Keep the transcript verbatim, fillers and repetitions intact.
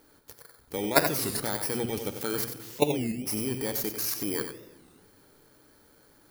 The Lettuce attraction was the first fully geodesic sphere.